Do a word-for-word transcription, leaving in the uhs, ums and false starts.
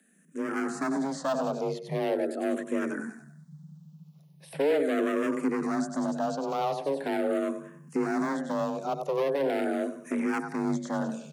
There are seventy-seven of these pyramids altogether. Three of them are located less than a dozen miles from Cairo, the others being up the River Nile, a half day's journey.